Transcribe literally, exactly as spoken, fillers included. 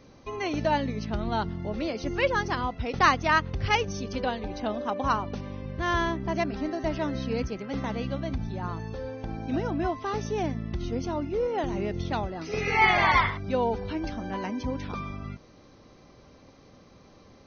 新的一段旅程了，我们也是非常想要陪大家开启这段旅程，好不好？那大家每天都在上学，姐姐问大家一个问题啊，你们有没有发现学校越来越漂亮？是。有宽敞的篮球场，